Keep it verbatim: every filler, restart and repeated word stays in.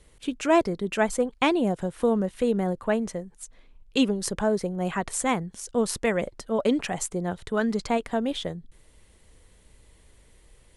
She dreaded addressing any of her former female acquaintance, even supposing they had sense or spirit or interest enough to undertake her mission.